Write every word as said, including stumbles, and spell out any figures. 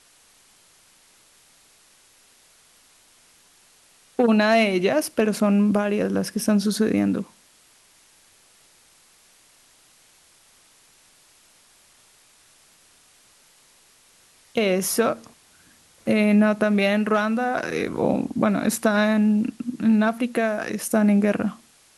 Una de ellas, pero son varias las que están sucediendo. Eso, eh, no, también en Ruanda, eh, o, bueno, está en, en África, están en guerra.